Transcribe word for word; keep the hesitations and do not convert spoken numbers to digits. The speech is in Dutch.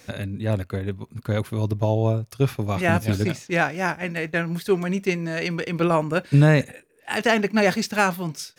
En ja, dan kun je, de, dan kun je ook wel de bal uh, terug verwachten ja, natuurlijk. Precies. Ja, ja, en uh, daar moesten we maar niet in, uh, in, in belanden. Nee. Uh, uiteindelijk, nou ja, gisteravond